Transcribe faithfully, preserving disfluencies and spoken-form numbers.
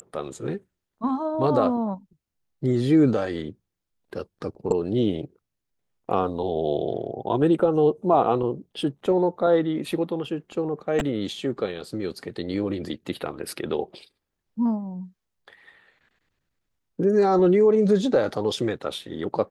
たんですね。まだああ、にじゅう代だった頃に、あの、アメリカの、まあ、あの、出張の帰り、仕事の出張の帰りにいっしゅうかん休みをつけてニューオーリンズ行ってきたんですけど、うん。全然あの、ニューオーリンズ自体は楽しめたし、よかっ